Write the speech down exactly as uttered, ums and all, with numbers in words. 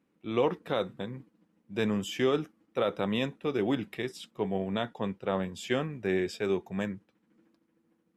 Lord Cadman denunció el tratamiento de Wilkes como una contravención de ese documento.